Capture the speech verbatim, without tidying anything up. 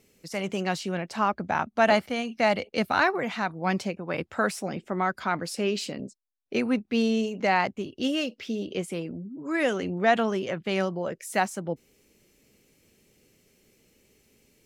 there's anything else you want to talk about. But I think that if I were to have one takeaway personally from our conversations, it would be that the E A P is a really readily available, accessible